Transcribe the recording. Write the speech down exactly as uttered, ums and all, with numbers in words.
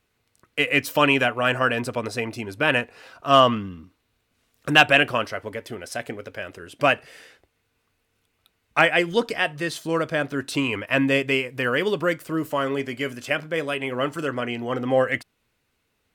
it, it's funny that Reinhart ends up on the same team as Bennett. Um, and that Bennett contract we'll get to in a second with the Panthers. But I, I look at this Florida Panther team, and they, they, they're able to break through finally. They give the Tampa Bay Lightning a run for their money in one of the more